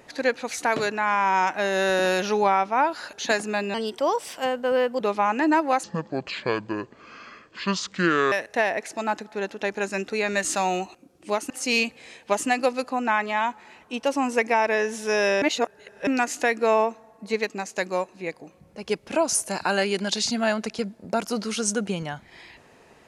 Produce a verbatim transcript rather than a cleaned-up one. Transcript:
które powstały na y, Żuławach przez menonitów, y, były budowane na własne potrzeby. Wszystkie te eksponaty, które tutaj prezentujemy, są własności własnego wykonania i to są zegary z osiemnastego dziewiętnastego wieku. Takie proste, ale jednocześnie mają takie bardzo duże zdobienia.